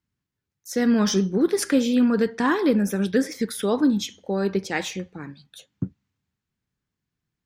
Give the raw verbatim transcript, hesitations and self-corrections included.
Це можуть бути, скажімо, деталі, назавжди зафіксовані чіпкою дитячою пам'яттю.